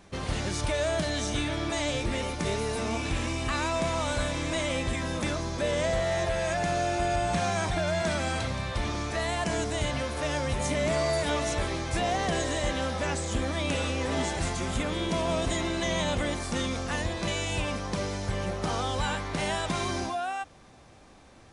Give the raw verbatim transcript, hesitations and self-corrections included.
As good as you make me feel, I wanna make you feel better, better than your fairy tales, better than your best dreams. You're more than everything I need. You're all I ever want.